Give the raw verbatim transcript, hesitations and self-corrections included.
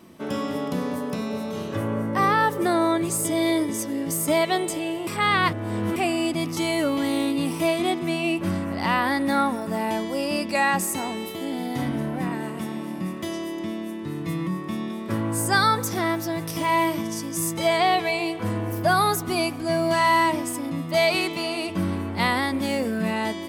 I've known you since we were seventeen. I hated you when you hated me, but I know that we got something right. Sometimes we'll catch you staring with those big blue eyes, and baby, I knew right